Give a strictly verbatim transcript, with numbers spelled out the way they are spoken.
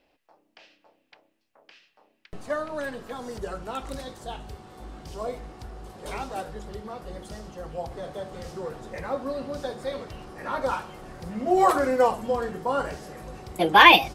Turn around and tell me they're not going to accept it, right? And I'd rather just leave my damn sandwich and walk out that damn door. And I really want that sandwich. And I got more than enough money to buy that sandwich. And buy it.